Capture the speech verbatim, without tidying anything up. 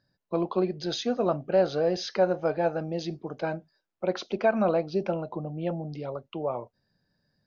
La localització de l'empresa és cada vegada més important per explicar-ne l'èxit en l'economia mundial actual.